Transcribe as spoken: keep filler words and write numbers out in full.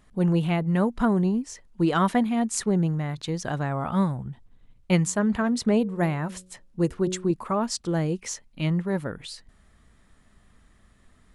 When we had no ponies, we often had swimming matches of our own, and sometimes made rafts with which we crossed lakes and rivers.